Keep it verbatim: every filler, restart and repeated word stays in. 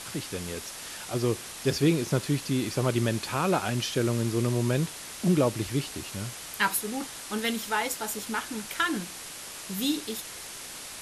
mache ich denn jetzt? Also deswegen ist natürlich die, ich sag mal, die mentale Einstellung in so einem Moment unglaublich wichtig, ne? Absolut. Und wenn ich weiß, was ich machen kann, wie ich